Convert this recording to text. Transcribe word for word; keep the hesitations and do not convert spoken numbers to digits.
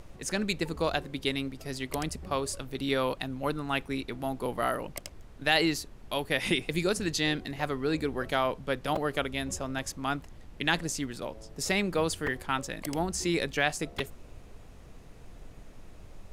It's going to be difficult at the beginning because you're going to post a video and more than likely it won't go viral. That is okay. If you go to the gym and have a really good workout but don't work out again until next month, you're not going to see results. The same goes for your content. You won't see a drastic difference